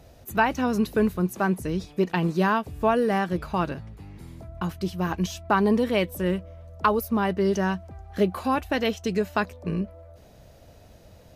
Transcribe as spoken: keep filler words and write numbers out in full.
zweitausendfünfundzwanzig wird ein Jahr voller Rekorde. Auf dich warten spannende Rätsel, Ausmalbilder, rekordverdächtige Fakten